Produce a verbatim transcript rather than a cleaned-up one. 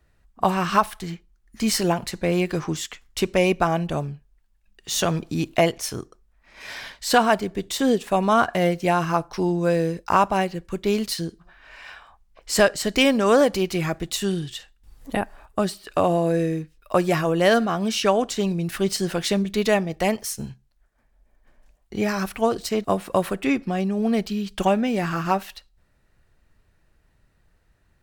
og har haft det lige så langt tilbage, jeg kan huske, tilbage i barndommen, som i altid. Så har det betydet for mig, at jeg har kunne øh, arbejde på deltid. Så, så det er noget af det, det har betydet. Ja. Og, og, øh, og jeg har jo lavet mange sjove ting i min fritid, for eksempel det der med dansen. Jeg har haft råd til at, at fordybe mig i nogle af de drømme, jeg har haft.